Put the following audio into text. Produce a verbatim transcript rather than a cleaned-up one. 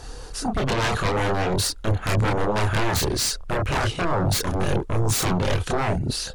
Some people like our organs and have them in their houses and play hymns on them on Sunday afternoons.